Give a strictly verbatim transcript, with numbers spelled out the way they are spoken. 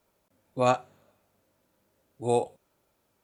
わ、ご